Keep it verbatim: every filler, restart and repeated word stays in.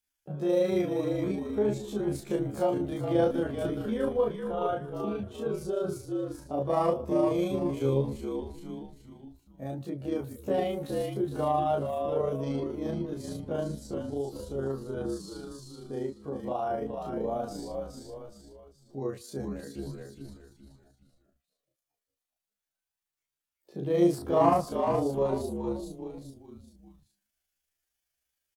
day when we Christians can come together to hear what God teaches us about the angels and to give thanks to God for the indispensable service they provide to us poor sinners. Today's gospel was